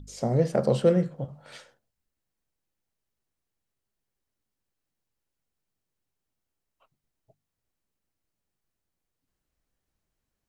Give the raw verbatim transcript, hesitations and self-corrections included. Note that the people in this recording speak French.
Ça reste attentionné, quoi.